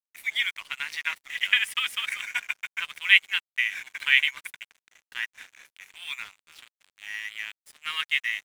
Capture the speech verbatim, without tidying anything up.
すぎると鼻血だったいやそうそうそう多分それになって帰ります帰ってそうなんだえー、いやそんなわけで